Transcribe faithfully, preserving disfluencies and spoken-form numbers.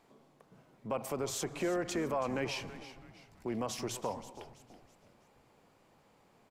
But for the security of our nation, we must respond.